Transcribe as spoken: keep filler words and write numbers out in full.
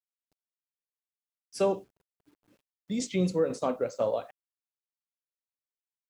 So these genes were in Snodgrassella.